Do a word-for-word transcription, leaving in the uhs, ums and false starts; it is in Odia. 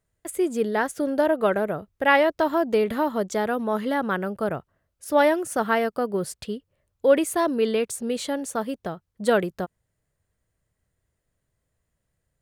ଆଦିବାସୀ ଜିଲ୍ଲା ସୁନ୍ଦରଗଡ଼ର ପ୍ରାୟତଃ ଦେଢ଼ ହଜାର ମହିଳାମାନଙ୍କର ସ୍ୱୟଂ ସହାୟକ ଗୋଷ୍ଠୀ ଓଡ଼ିଶା ମିଲେଟ୍ସ ମିଶନ ସହିତ ଜଡ଼ିତ ।